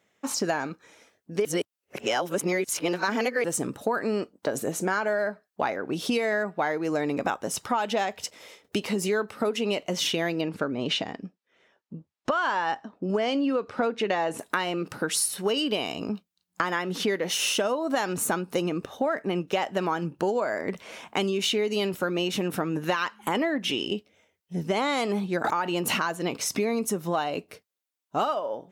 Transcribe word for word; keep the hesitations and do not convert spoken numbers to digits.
to them, this is this important? Does this matter? Why are we here? Why are we learning about this project? Because you're approaching it as sharing information. But when you approach it as I'm persuading and I'm here to show them something important and get them on board, and you share the information from that energy, then your audience has an experience of like, oh,